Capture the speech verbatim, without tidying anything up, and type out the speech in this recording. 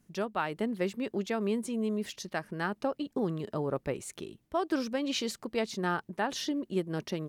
Joe Biden weźmie udział między innymi w szczytach NATO i Unii Europejskiej. Podróż będzie się skupiać na dalszym jednoczeniu